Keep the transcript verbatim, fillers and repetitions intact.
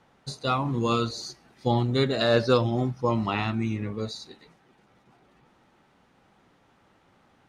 Morristown was founded as a home for Miami University.